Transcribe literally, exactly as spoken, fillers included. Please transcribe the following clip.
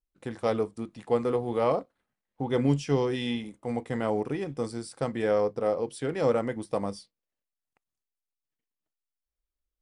que el Call of Duty cuando lo jugaba, jugué mucho y como que me aburrí, entonces cambié a otra opción y ahora me gusta más.